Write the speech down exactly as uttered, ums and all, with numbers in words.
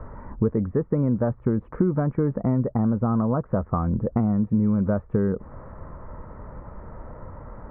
with existing investors True Ventures and Amazon Alexa Fund, and new investor